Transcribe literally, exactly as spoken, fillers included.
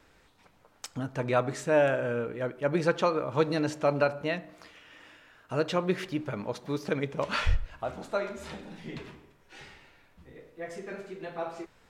Tak já bych se, já bych začal hodně nestandardně a začal bych vtipem, odpusťte mi to, ale postavím se tady. Jak si ten vtip nepatří?